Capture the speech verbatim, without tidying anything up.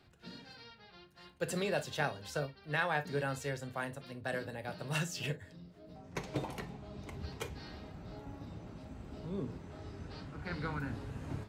But to me, that's a challenge. So now I have to go downstairs and find something better than I got them last year. Ooh. Okay, I'm going in.